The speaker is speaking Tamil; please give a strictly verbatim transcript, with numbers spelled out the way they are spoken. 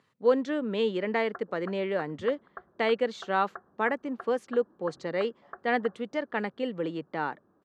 ஒன்று மே இரண்டாயிரத்து பதினேழு அன்று, டைகர் ஷ்ராஃப் படத்தின் ஃபர்ஸ்ட் லுக் போஸ்டரை தனது ட்விட்டர் கணக்கில் வெளியிட்டார்.